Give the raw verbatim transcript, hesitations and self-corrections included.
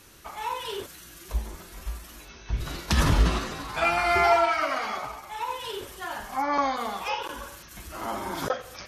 Hey! Ah! Ace! Ah!